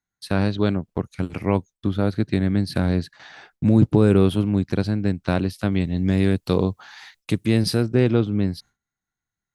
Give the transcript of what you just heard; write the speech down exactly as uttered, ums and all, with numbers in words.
mensajes, bueno, porque el rock, tú sabes que tiene mensajes muy poderosos, muy trascendentales también en medio de todo. ¿Qué piensas de los mensajes